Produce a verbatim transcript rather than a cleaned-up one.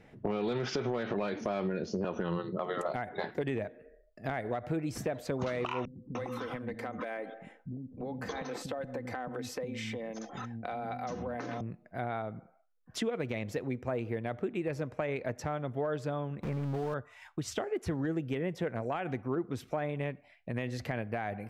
Well, let me step away for like five minutes and help him, and I'll be right. All right, okay. Go do that. All right, while Pootie steps away, we'll wait for him to come back. We'll kind of start the conversation uh, around uh, two other games that we play here. Now, Pootie doesn't play a ton of Warzone anymore. We started to really get into it, and a lot of the group was playing it, and then it just kind of died.